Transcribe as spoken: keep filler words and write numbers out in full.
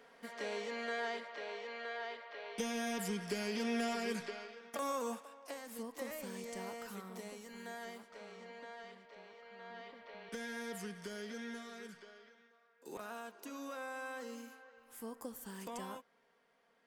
Day and night, day and night, day and night. Every day and night. Oh, every day, every day and night, day and night, day and night. Every day and night. What do I? Vocalfy dot com